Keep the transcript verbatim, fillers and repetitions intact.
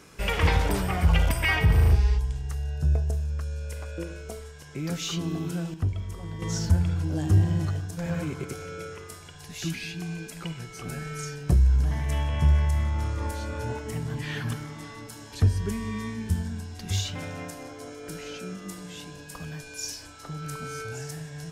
Yoshi konec let, tuší konec let, přes brýle, tuší, tuší, tuší konec, konec let.